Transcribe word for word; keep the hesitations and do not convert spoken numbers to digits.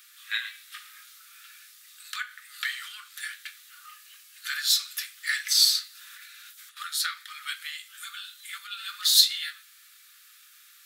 But beyond that, there is something else. For example, when we, we will, you will never see a